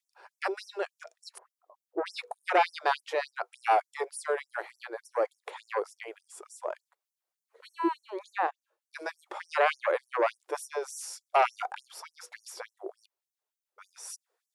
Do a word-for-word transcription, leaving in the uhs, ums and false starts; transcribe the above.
And then or you could I imagine uh, inserting your hand into like Chaos anus is like, Mm, yeah. and then you put it out and you're like, this is uh, absolutely disgusting. This